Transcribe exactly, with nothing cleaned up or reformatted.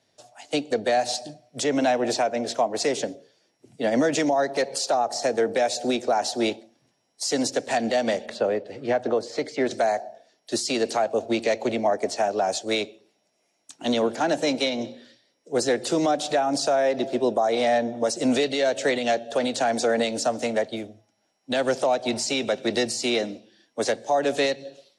I think the best, Jim and I were just having this conversation, you know, emerging market stocks had their best week last week since the pandemic. So it, you have to go six years back to see the type of week equity markets had last week. And you were kind of thinking, was there too much downside? Did people buy in? Was NVIDIA trading at twenty times earnings, something that you never thought you'd see, but we did see? And was that part of it?